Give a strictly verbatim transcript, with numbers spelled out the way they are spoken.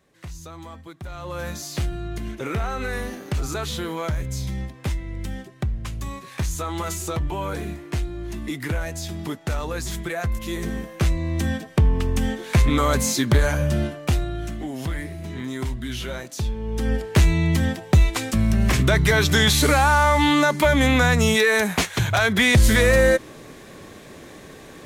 Сама пыталась раны зашивать, сама с собой играть пыталась в прятки, но от себя, увы, не убежать. Да каждый шрам — напоминание о битве.